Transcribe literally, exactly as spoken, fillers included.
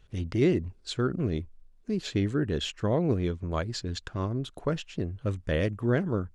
They did, certainly. They savored as strongly of mice as Tom's question of bad grammar.